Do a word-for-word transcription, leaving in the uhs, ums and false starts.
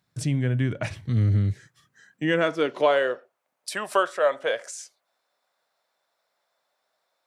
team going to do that? Mm-hmm. You're going to have to acquire two first round picks